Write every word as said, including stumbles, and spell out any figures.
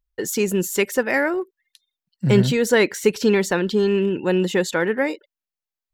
season six of Arrow, mm-hmm. and she was like sixteen or seventeen when the show started, right?